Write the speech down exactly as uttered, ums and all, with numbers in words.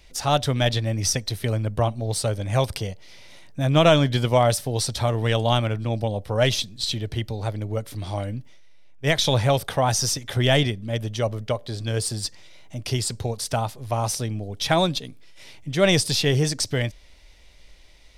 It's hard to imagine any sector feeling the brunt more so than healthcare. Now, not only did the virus force a total realignment of normal operations due to people having to work from home, the actual health crisis it created made the job of doctors, nurses and key support staff vastly more challenging. And joining us to share his experience